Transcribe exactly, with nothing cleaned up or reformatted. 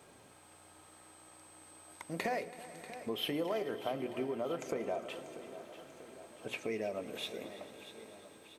Okay, we'll see you later. Time to do another fade out. Let's fade out on this thing.